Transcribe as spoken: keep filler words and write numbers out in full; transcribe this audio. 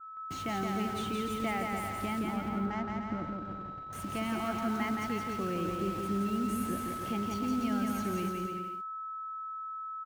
which use that scan automatically. Scan automatically, it means continuously.